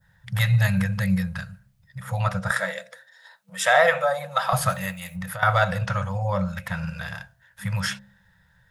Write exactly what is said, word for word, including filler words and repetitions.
جدا جدا جدا، يعني فوق ما تتخيل. مش عارف بقى ايه اللي حصل، يعني الدفاع بقى الانتر اللي هو اللي كان فيه مشكلة.